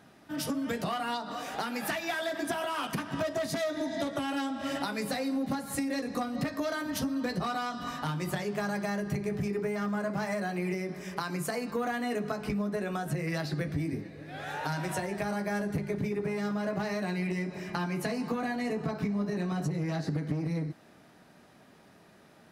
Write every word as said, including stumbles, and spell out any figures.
শুনবে ধরা আমি চাই আলেম যারা থাকবে দেশে মুক্ত তারা আমি চাই মুফাসসিরের কণ্ঠে কোরআন শুনবে ধরা আমি চাই কারাগার থেকে ফিরবে আমার ভাইয়েরা নিড়ে আমি চাই কোরআনের পাখি মোদের মাঝে আসবে ফিরে আমি চাই কারাগার থেকে ফিরবে আমার ভাইয়েরা নিড়ে আমি চাই কোরআনের পাখি মোদের মাঝে আসবে ফিরে।